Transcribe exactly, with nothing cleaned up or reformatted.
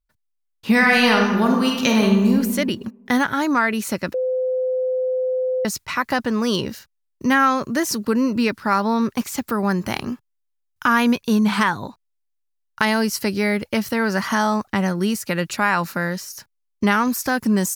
Here I am, one week in a new city, and I'm already sick of it. Just pack up and leave. Now, this wouldn't be a problem except for one thing. I'm in hell. I always figured if there was a hell, I'd at least get a trial first. Now I'm stuck in this